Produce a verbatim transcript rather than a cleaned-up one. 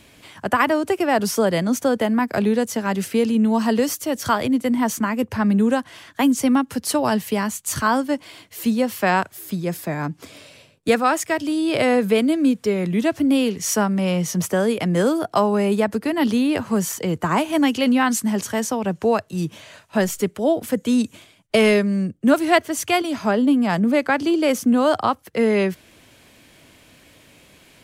Og dig derude, det kan være, at du sidder et andet sted i Danmark og lytter til Radio fire lige nu og har lyst til at træde ind i den her snak et par minutter. Ring til mig på tooghalvfjerds tredive fireogfyrre fireogfyrre. Jeg vil også godt lige øh, vende mit øh, lytterpanel, som, øh, som stadig er med, og øh, jeg begynder lige hos øh, dig, Henrik Lind Jørgensen, halvtreds år, der bor i Holstebro, fordi øh, nu har vi hørt forskellige holdninger. Nu vil jeg godt lige læse noget op. Øh,